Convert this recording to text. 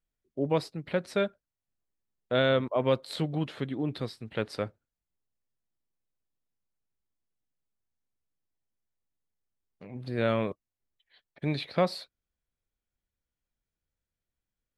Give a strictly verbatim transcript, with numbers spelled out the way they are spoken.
obersten Plätze, ähm, aber zu gut für die untersten Plätze. Ja, finde ich krass.